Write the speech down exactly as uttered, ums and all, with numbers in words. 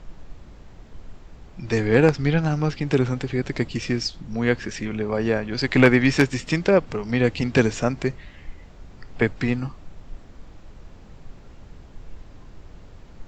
De veras, mira nada más qué interesante. Fíjate que aquí sí es muy accesible. Vaya, yo sé que la divisa es distinta, pero mira qué interesante. Pepino.